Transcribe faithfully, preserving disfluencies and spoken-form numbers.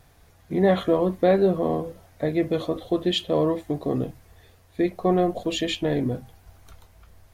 این اخلاقات بده ها. اگه بخواد خودش تعارف میکنه. فکر کنم خوشش نیومد.